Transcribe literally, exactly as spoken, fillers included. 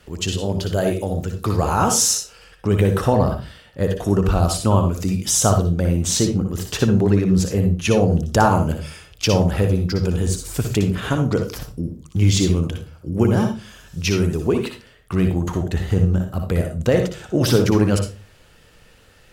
which is on today on the grass. Greg O'Connor at quarter past nine with the Southern Man segment with Tim Williams and John Dunn. John having driven his fifteen hundredth New Zealand winner during the week. Greg will talk to him about that. Also joining us